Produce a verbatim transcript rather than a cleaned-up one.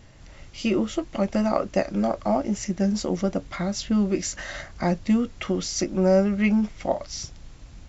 he also pointed out that not all incidents over the past few weeks are due to signalling faults